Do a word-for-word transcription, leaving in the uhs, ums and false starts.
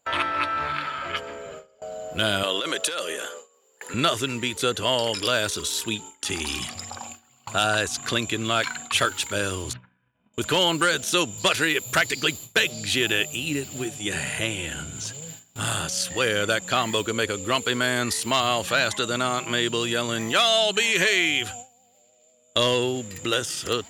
Now, let me tell you, nothing beats a tall glass of sweet tea. Ice clinking like church bells, with cornbread so buttery it practically begs you to eat it with your hands. I swear that combo can make a grumpy man smile faster than Aunt Mabel yelling, "Y'all behave!" Oh, bless her